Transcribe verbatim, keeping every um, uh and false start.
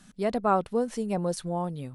Yet about one thing I must warn you.